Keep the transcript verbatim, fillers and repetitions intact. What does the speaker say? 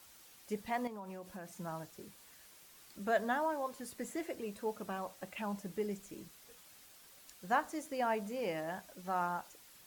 depending on your personality. But now I want to specifically talk about accountability. That is the idea that